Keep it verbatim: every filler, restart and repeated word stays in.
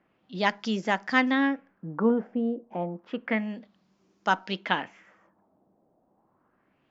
Yakizakana, Kulfi and Chicken Paprikas.